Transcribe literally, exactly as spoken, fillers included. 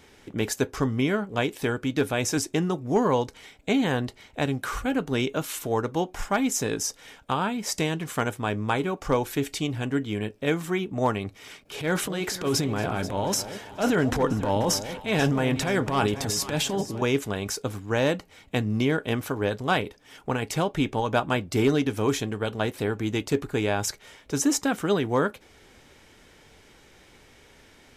It makes the premier light therapy devices in the world and at incredibly affordable prices. I stand in front of my Mito Pro fifteen hundred unit every morning, carefully exposing my eyeballs, other important balls, and my entire body to special wavelengths of red and near-infrared light. When I tell people about my daily devotion to red light therapy, they typically ask, "Does this stuff really work?"